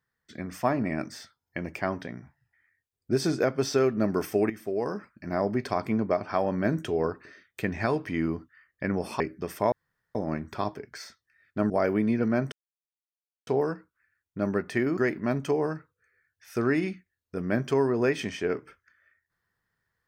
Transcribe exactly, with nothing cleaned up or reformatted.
in finance and accounting. This is episode number forty-four, and I will be talking about how a mentor can help you and will highlight the following topics. Number why we need a mentor. Number two, great mentor. Three, the mentor relationship.